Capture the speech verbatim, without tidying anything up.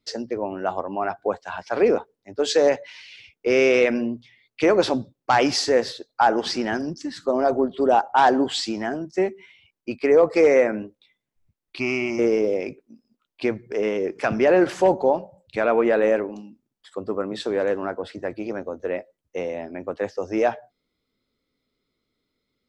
con las hormonas puestas hasta arriba. Entonces, eh, creo que son países alucinantes, con una cultura alucinante, y creo que, que, que eh, cambiar el foco, que ahora voy a leer, un, con tu permiso, voy a leer una cosita aquí que me encontré, eh, me encontré estos días.